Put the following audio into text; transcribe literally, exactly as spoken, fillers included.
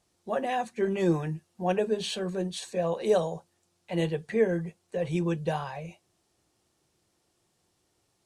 One afternoon, one of his servants fell ill, and it appeared that he would die.